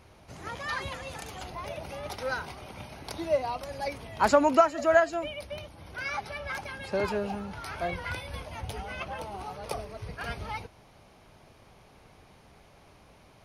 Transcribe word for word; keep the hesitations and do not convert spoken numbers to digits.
আসো মুগ্ধ, আসো চলে আসো। ছেড়ে ছেড়ে তাই